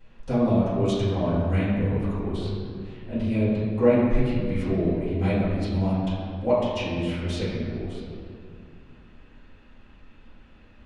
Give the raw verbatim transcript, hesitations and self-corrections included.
Dullard was to ride Rainbow, of course, and he had great picking before he made up his mind what to choose for a second horse.